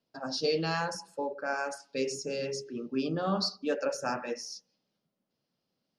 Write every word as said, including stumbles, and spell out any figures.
ballenas, focas, peces, pingüinos y otras aves.